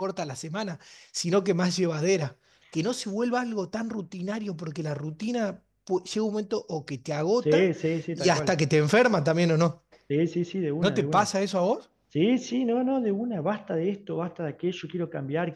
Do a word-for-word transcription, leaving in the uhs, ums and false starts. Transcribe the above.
corta la semana, sino que más llevadera. Que no se vuelva algo tan rutinario, porque la rutina llega un momento o que te agota sí, sí, sí, y hasta cual. Que te enferma también, ¿o no? Sí, sí, sí, de una. ¿No te pasa una. Eso a vos? Sí, sí, no, no, de una, basta de esto, basta de aquello, quiero cambiar,